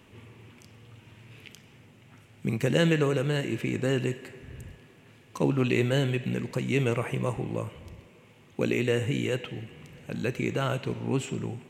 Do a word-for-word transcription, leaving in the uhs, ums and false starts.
من كلام العلماء في ذلك قول الإمام ابن القيم رحمه الله: والإلهية التي دعت الرسل